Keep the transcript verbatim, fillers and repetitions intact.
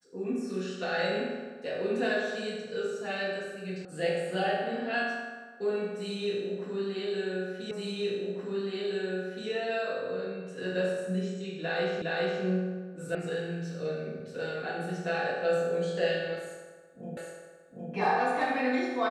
umzusteigen. Der Unterschied ist halt, dass die Gitarre sechs Saiten hat und die Ukulele vier die Ukulele vier und, äh, dass es nicht die gleich gleichen Saiten sind und, äh, man sich da etwas umstellen muss. Ja, das kann ich mir nämlich vor